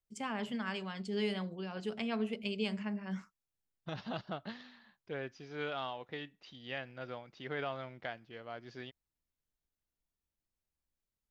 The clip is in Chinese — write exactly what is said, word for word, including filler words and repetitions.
接下来去哪里玩，觉得有点无聊，就哎，要不去 A 店看看？对，其实啊，我可以体验那种体会到那种感觉吧，就是因